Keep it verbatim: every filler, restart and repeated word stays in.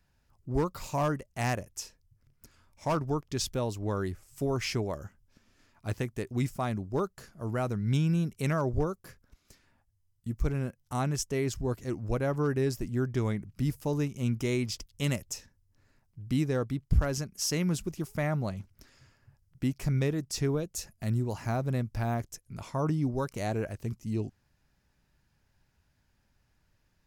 Work hard at it. Hard work dispels worry for sure. I think that we find work, or rather meaning in our work. You put in an honest day's work at whatever it is that you're doing. Be fully engaged in it. Be there, be present. Same as with your family. Be committed to it, and you will have an impact. And the harder you work at it, I think that you'll